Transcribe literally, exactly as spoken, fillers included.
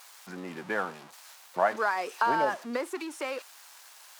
needed therein, right? Right. Uh, Mississippi State